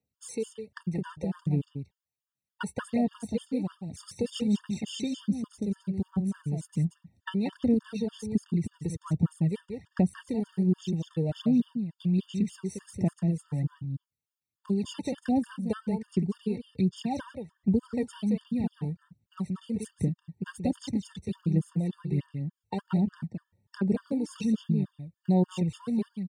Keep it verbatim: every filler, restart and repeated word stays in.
дверь. Остальное слева стоит ощущение собственной полноценности. Некоторые уже спустились с эскалатора наверх, касательно лучшего приложения, имеющихся с сказаниями. Получить отказ в данной категории эйч ар был хотя непонятно, а в принципе достаточно щепетильно для самолюбия. Однако, огромному сожалению, на общем фоне